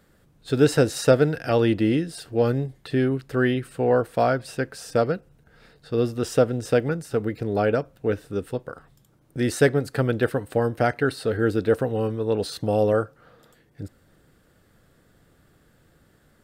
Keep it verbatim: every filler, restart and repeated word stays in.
So this has seven L E Ds, one, two, three, four, five, six, seven. So those are the seven segments that we can light up with the flipper. These segments come in different form factors. So here's a different one, a little smaller.